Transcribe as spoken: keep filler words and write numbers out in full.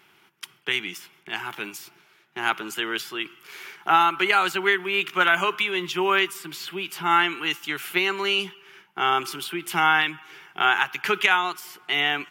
Babies, it happens. It happens. They were asleep. Um, but yeah, it was a weird week, but I hope you enjoyed some sweet time with your family, um, some sweet time uh, at the cookouts, and